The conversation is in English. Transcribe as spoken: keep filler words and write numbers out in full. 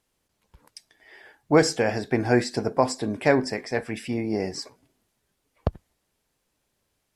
Worcester has been host to the Boston Celtics every few years.